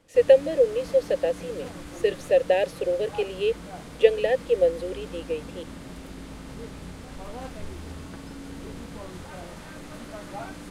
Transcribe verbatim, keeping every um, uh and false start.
ستمبر انیس سو ستاسی میں صرف سردار سروور کے لیے جنگلات کی منظوری دی گئی تھی۔